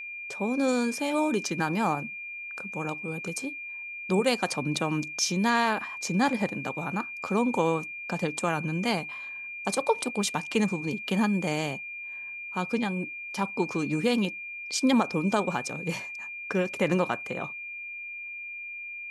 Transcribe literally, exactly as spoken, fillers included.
저는 세월이 지나면 그 뭐라고 해야 되지? 노래가 점점 진화, 진화를 해야 된다고 하나? 그런 거가 될 줄 알았는데, 아, 조금 조금씩 바뀌는 부분이 있긴 한데, 아, 그냥 자꾸 그 유행이 십 년만 돈다고 하죠. 예. 그렇게 되는 것 같아요.